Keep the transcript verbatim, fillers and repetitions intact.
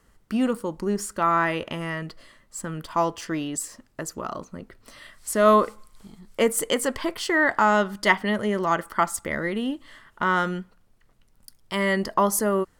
beautiful blue sky and some tall trees as well. Like, so yeah. it's it's a picture of definitely a lot of prosperity, um, and also